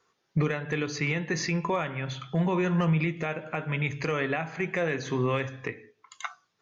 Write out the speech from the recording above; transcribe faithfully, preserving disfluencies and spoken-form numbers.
Durante los siguientes cinco años, un gobierno militar administró el África del Sudoeste.